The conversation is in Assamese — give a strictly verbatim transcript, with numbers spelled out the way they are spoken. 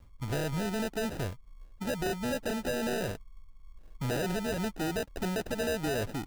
জয়জনে কৈছে যে বেগবোৰে তেনে তেনে মই ভাবি আমি ক'ৰবাত খুন্দা খাবলৈ গৈ আছো